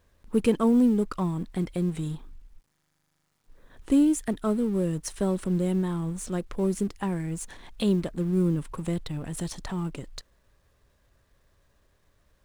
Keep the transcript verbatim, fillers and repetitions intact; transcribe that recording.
We can only look on and envy." These and other words fell from their mouths like poisoned arrows aimed at the ruin of Corvetto as at a target.